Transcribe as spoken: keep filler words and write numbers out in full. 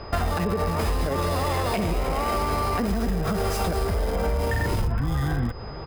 I would not hurt anyone. I'm not a monster.